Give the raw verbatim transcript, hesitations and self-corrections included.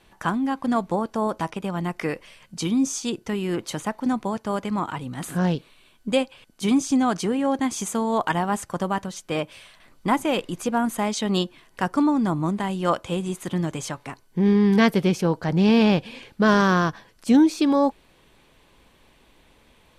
漢学の冒頭だけではなく、荀子という著作の冒頭でもあります。はい、で、荀子の重要な思想を表す言葉として、なぜ一番最初に学問の問題を提示するのでしょうか。うーん、なぜでしょうかね。まあ、荀子も